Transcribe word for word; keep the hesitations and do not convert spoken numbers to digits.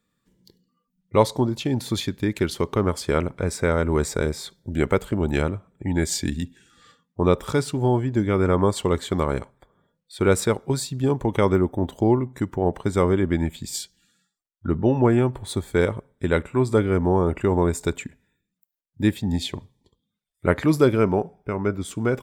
Lorsqu'on détient une société, qu'elle soit commerciale, S A R L ou S A S, ou bien patrimoniale, une S C I, on a très souvent envie de garder la main sur l'actionnariat. Cela sert aussi bien pour garder le contrôle que pour en préserver les bénéfices. Le bon moyen pour ce faire est la clause d'agrément à inclure dans les statuts. Définition. La clause d'agrément permet de soumettre